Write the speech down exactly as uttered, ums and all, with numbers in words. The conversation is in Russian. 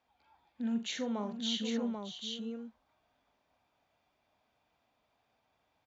Ну че молчим? Ну че молчим?